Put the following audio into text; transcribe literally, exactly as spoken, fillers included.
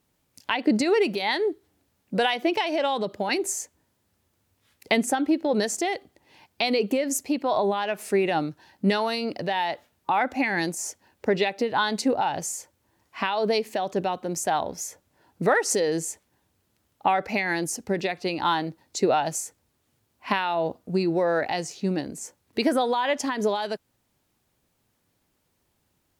I could do it again, but I think I hit all the points. And some people missed it. And it gives people a lot of freedom knowing that our parents projected onto us how they felt about themselves versus our parents projecting on to us how we were as humans. Because a lot of times, a lot of the